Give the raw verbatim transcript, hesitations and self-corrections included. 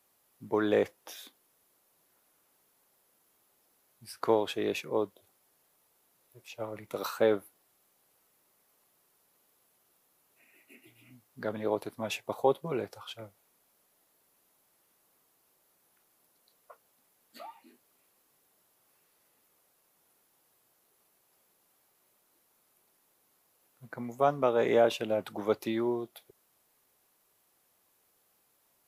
בולט. נזכור שיש עוד, אפשר להתרחב, גם לראות את מה שפחות בולט עכשיו. וכמובן בראייה של התגובתיות,